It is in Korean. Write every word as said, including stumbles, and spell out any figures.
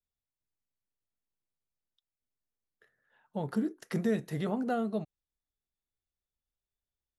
어, 그, 근데 되게 황당한 건